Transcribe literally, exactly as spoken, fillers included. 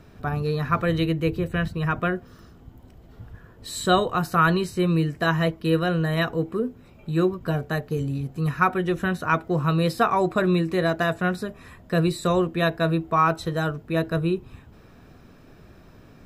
पाएंगे। यहाँ पर जगह देखिए फ्रेंड्स, यहाँ पर सौ आसानी से मिलता है केवल नया उपयोगकर्ता के लिए। तो यहाँ पर जो फ्रेंड्स आपको हमेशा ऑफर मिलते रहता है फ्रेंड्स, कभी सौ रुपया, कभी पाँच हजार रुपया, कभी